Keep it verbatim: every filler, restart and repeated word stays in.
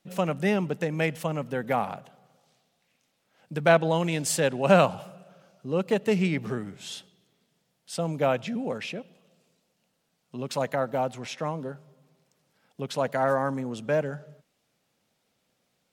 fun of them, but they made fun of their God. The Babylonians said, well, look at the Hebrews. Some God you worship. It looks like our gods were stronger. Looks like our army was better.